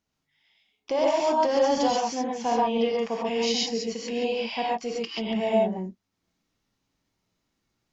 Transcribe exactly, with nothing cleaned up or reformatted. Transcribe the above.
Therefore, dose adjustments are needed for patients with severe hepatic impairment.